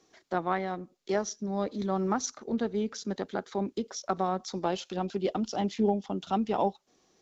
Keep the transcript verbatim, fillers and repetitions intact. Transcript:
Da war ja erst nur Elon Musk unterwegs mit der Plattform X, aber zum Beispiel haben für die Amtseinführung von Trump ja auch